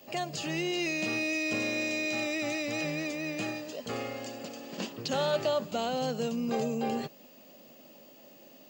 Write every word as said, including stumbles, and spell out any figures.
come true. Talk about the moon.